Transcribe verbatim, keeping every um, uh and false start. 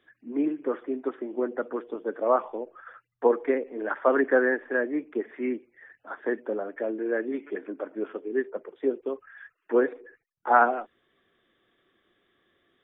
mil doscientos cincuenta puestos de trabajo, porque en la fábrica de Ense de allí, que sí acepta el alcalde de allí, que es del Partido Socialista, por cierto, pues ha